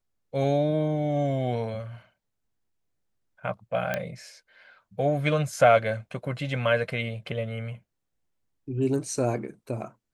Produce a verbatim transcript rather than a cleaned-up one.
Ou. Rapaz. Ou Vinland Saga, que eu curti demais aquele, aquele anime. Vinland Saga, tá.